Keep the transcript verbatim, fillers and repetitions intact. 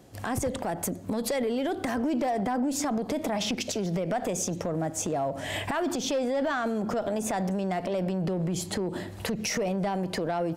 ასე ვთქვათ, მოწერილი რომ დაგვისაბუთეთ რაში გჭირდებათ ეს ინფორმაციაო. რა ვიცი, შეიძლება ამ ქვეყნის ადმინაკლები ნდობის თუ თუ ჩვენ და მით თუ რა ვიცი